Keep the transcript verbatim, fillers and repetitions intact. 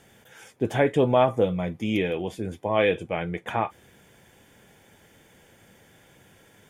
The title "Mother, My Dear" was inspired by Micah.